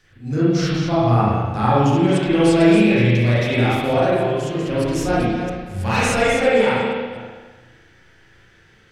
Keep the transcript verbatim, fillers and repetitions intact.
Não chupa bala, tá? Os números que não saírem, a gente vai tirar fora e vamos sortear os que saírem. Vai sair premiado!